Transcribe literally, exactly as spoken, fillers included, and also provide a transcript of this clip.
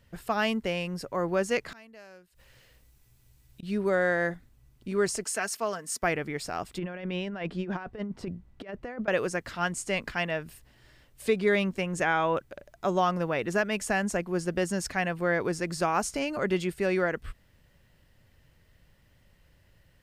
find things, or was it kind of you were you were successful in spite of yourself? Do you know what I mean? Like you happened to get there, but it was a constant kind of figuring things out along the way. Does that make sense? Like, was the business kind of where it was exhausting, or did you feel you were at a